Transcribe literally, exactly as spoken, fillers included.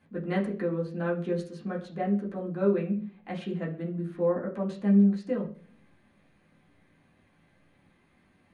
But Netteke was now just as much bent upon going as she had been before upon standing still.